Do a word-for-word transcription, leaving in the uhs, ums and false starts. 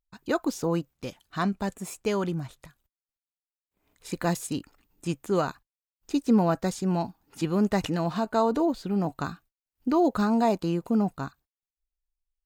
よくそう言って反発しておりました。しかし実は父も私も自分たちのお墓をどうするのか、どう考えてゆくのか、